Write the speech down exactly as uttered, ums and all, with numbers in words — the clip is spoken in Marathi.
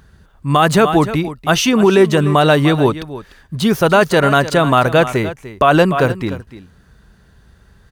माझ्या पोटी अशी मुले जन्माला येवोत, जी सदाचरणाच्या मार्गाचे पालन करतील.